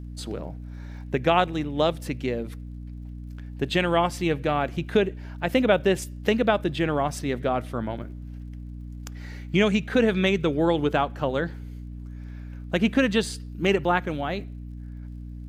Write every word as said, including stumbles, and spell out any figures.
will. The godly love to give. The generosity of God. He could, I think about this, think about the generosity of God for a moment. You know, he could have made the world without color. Like he could have just made it black and white.